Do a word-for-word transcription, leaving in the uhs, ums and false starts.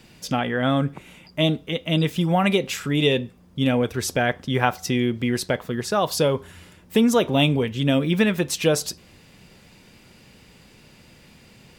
it's not your own. And and if you want to get treated, you know, with respect, you have to be respectful yourself. So things like language, you know, even if it's just